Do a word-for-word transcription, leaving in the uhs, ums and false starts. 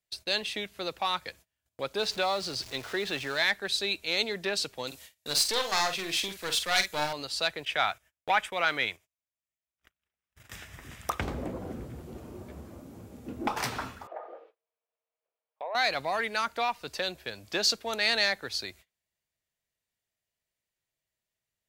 then shoot for the pocket. What this does is increases your accuracy and your discipline, and it still allows you to shoot for a strike ball in the second shot. Watch what I mean. All right, I've already knocked off the ten pin. Discipline and accuracy.